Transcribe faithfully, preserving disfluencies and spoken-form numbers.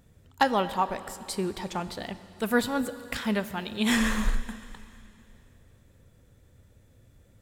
I have a lot of topics to touch on today. The first one's kind of funny.